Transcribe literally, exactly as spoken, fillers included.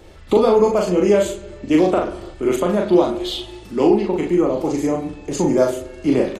Toda Europa, señorías, llegó tarde, pero España actuó antes. Lo único que pido a la oposición es unidad y lealtad.